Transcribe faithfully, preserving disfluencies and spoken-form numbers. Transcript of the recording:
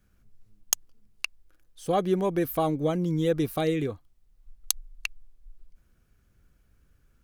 Swabi mo be fangguan ningia be failio.